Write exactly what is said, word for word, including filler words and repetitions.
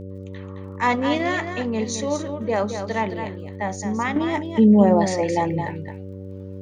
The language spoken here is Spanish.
Anida en el sur de Australia, Tasmania y Nueva Zelanda.